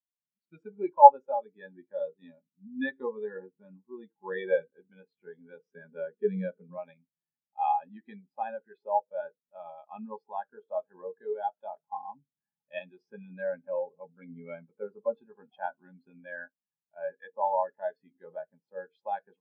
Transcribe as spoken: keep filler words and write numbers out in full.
specifically call this out again because, you know, Nick over there has been really great at administering this and uh, getting it up and running. Uh, you can sign up yourself at uh, unreal slackers dot heroku app dot com and just send in there and he'll he'll bring you in. But there's a bunch of different chat rooms in there. Uh, it's all archived, so you can go back and search. Slack is